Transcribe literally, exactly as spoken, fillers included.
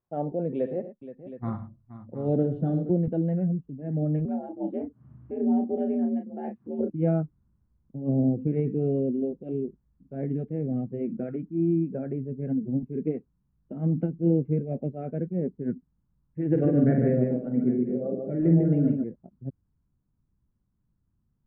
शाम को निकले थे निकले थे हाँ हाँ हाँ। और शाम को निकलने में हम सुबह मॉर्निंग में वहाँ पहुंचे। फिर वहाँ पूरा दिन हमने थोड़ा एक्सप्लोर किया। अ, फिर एक लोकल गाइड जो थे वहाँ से एक गाड़ी की, गाड़ी से फिर हम घूम फिर के शाम तक फिर वापस आ करके फिर फिर जब हम बैठ गए वापस आने के लिए, और अर्ली मॉर्निंग निकले था।